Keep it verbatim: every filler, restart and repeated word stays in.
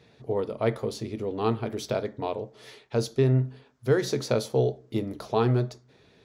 or the icosahedral non-hydrostatic model, has been very successful in climate